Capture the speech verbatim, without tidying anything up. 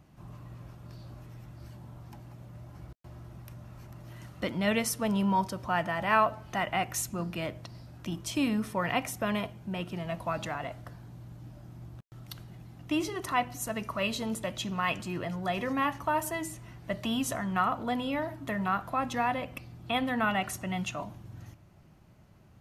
But notice when you multiply that out, that x will get the two for an exponent, making it a quadratic. These are the types of equations that you might do in later math classes, but these are not linear, they're not quadratic, and they're not exponential.